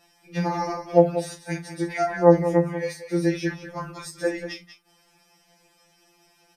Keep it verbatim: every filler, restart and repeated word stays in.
Now almost fix the camera from his position on the stage.